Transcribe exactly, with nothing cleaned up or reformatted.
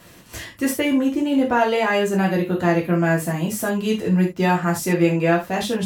त्यस्तै मितिनी नेपालले आयोजना गरेको कार्यक्रममा चाहिँ संगीत, नृत्य, हास्य व्यङ्ग्य, फ्यासन